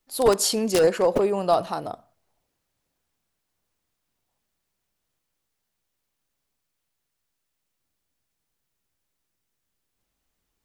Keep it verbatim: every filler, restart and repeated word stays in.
做清洁的时候会用到它呢？